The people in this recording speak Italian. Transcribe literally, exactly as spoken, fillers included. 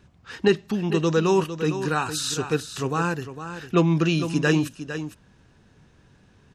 nel punto dove l'orto è grasso per trovare lombrichi da inf-